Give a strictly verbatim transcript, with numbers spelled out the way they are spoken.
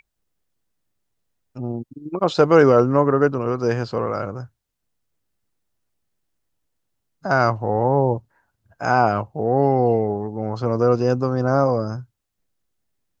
Mm, No sé, pero igual no creo que tu novio te deje solo, la verdad. Ajo, ajo, como se no te lo tienes dominado, ah.